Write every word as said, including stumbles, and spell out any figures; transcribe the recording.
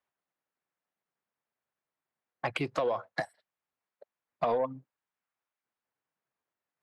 أكيد طبعًا. هو